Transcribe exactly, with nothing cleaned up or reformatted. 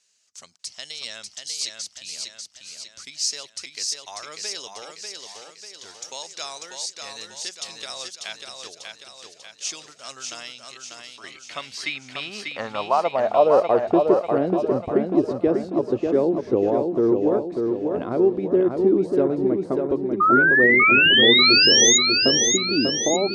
From ten a m to six p m Pre-sale tickets are available. They're twelve dollars and then fifteen dollars at the door. Children under nine get free. Come see me and a lot of my other artistic friends and previous guests of the show show off their work, and I will be there too, selling my comic book The Green Way and promoting the show. Come see me, Paul